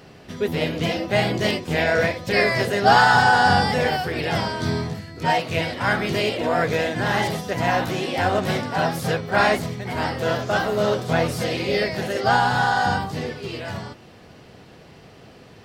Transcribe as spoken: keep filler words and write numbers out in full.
With independent character, cause they love their freedom. Like an army they organize to have the element of surprise, and hunt the buffalo twice a year, cause they love to eat them.